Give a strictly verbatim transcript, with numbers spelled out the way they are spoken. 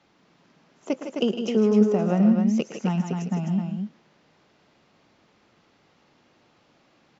six eight two seven six nine six nine.